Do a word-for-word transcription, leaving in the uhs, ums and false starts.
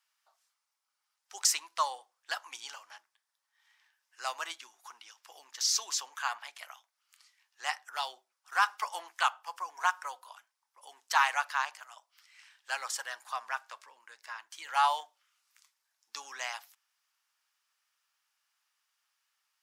พวกสิงโตและหมีเหล่านั้นเราไม่ได้อยู่คนเดียวพระองค์จะสู้สงครามให้แก่เราและเรารักพระองค์กลับเพราะพระองค์รักเราก่อนพระองค์จ่ายราคาให้กับเราแล้วเราแสดงความรักต่อพระองค์โดยการที่เราดูแล